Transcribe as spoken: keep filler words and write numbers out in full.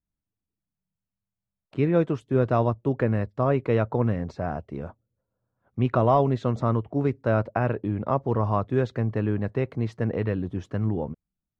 Kirjoitustyötä ovat tukeneet Taike ja Koneen säätiö. Mika Launis on saanut Kuvittajat ry:n apurahaa työskentelyyn ja teknisten edellytysten luomiseen.